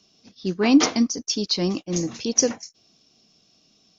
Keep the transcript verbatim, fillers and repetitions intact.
He went into teaching in the Peterborough